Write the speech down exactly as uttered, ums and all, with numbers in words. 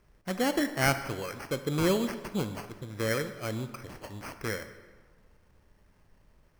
I gathered afterwards that the meal was tinged with a very unchristian spirit.